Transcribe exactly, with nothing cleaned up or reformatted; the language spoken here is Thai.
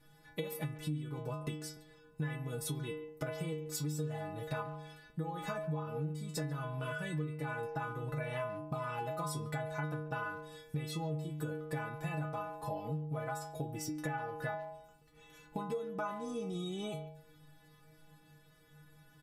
เอฟ แอนด์ พี Robotics ในเมืองซูริคประเทศสวิตเซอร์แลนด์นะครับโดยคาดหวังที่จะนำมาให้บริการตามโรงแรมบาร์และก็ศูนย์การค้าต่างๆในช่วงที่เกิดการแพร่ระบาดของไวรัสโควิด สิบเก้า ครับหุ่นยนต์บาร์นี่นี้